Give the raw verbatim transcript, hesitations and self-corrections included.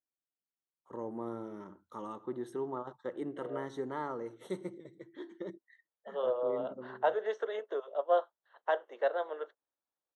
Roma, kalau aku justru malah ke Iya. Internazionale. Aku Oh, intern aku justru itu, apa, anti karena menurut